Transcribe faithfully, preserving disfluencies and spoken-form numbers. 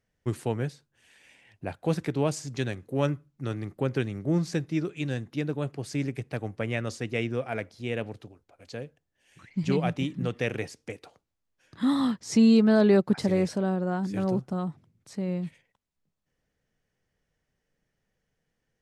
muy fomes. Las cosas que tú haces yo no encuent- no encuentro ningún sentido y no entiendo cómo es posible que esta compañía no se haya ido a la quiebra por tu culpa, ¿cachai? Yo a ti no te respeto. ¡Ah! Sí, me dolió Así escuchar le eso, dijo, la verdad. No me ¿cierto? gustó. Sí.